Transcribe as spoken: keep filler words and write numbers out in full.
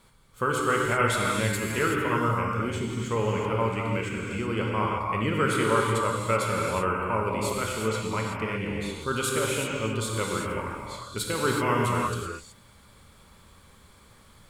First, Greg Patterson up next with dairy farmer and pollution control and ecology commissioner Delia Hawk and University of Arkansas professor and water quality specialist Mike Daniels for a discussion of Discovery Farms. Discovery Farms are